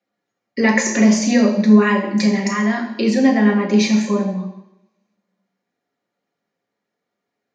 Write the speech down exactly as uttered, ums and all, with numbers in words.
L'expressió dual generada és una de la mateixa forma.